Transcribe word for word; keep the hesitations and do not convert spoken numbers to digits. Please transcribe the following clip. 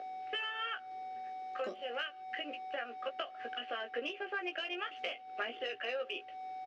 今週はくにちゃんこと深澤邦久さんに代わりまして毎週火曜日